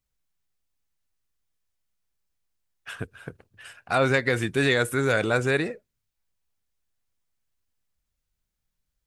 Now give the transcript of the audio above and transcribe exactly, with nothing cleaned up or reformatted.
Ah, o sea que así te llegaste a ver la serie.